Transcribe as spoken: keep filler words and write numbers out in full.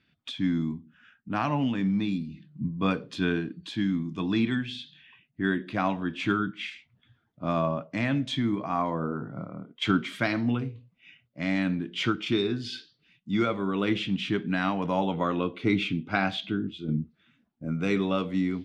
to not only me, but to, to the leaders here at Calvary Church, uh, and to our uh, church family and churches. You have a relationship now with all of our location pastors, and and they love you.